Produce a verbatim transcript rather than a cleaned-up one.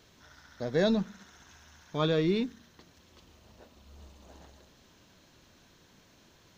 Tá vendo? Olha aí.